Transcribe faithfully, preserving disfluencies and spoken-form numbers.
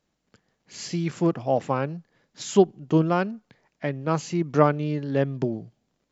seafood Hor Fun Soup Tulang and Nasi Briyani Lembu